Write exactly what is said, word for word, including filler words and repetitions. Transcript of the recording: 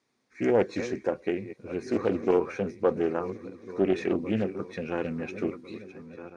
Chwila ciszy takiej, że słychać było chrzęst badyla, który się ugina pod ciężarem jaszczurki.